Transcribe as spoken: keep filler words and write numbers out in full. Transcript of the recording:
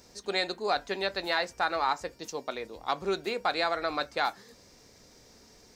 తీసుకునేందుకు అత్యున్నత న్యాయస్థానం ఆసక్తి చూపలేదు. అభివృద్ధి, పర్యావరణం మధ్య